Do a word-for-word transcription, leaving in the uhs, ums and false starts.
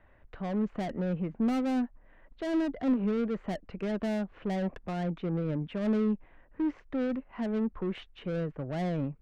Tom sat near his mother. Janet and Hilda sat together, flanked by Jimmy and Johnny, who stood having pushed chairs away.